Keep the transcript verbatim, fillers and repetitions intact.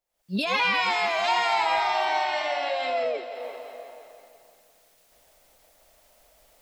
Yay!